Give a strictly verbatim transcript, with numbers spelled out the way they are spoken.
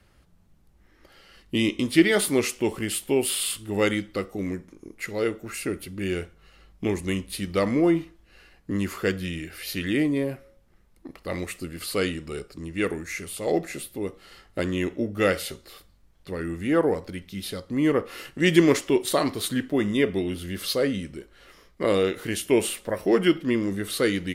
И интересно, что Христос говорит такому человеку: все, тебе нужно идти домой, не входи в селение, потому что Вифсаида – это неверующее сообщество, они угасят твою веру, отрекись от мира. Видимо, что сам-то слепой не был из Вифсаиды. Христос проходит мимо Вифсаиды,